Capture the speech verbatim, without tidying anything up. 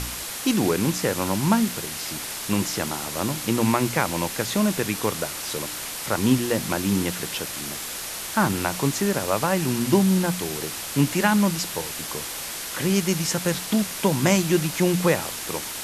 I due non si erano mai presi, non si amavano e non mancavano occasione per ricordarselo, fra mille maligne frecciatine. Anna considerava Weil un dominatore, un tiranno dispotico. Crede di saper tutto meglio di chiunque altro.